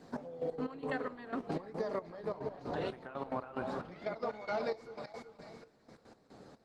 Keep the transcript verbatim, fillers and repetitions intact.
Mónica Romero. Mónica Romero. Ricardo Morales. Ricardo Morales.